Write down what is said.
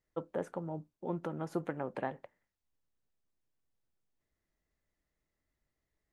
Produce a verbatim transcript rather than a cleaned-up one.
adoptas como un tono súper neutral.